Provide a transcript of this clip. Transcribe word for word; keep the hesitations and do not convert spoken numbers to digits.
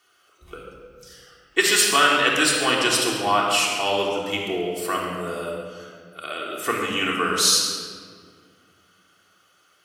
But it's just fun at this point just to watch all of the people from the uh, from the universe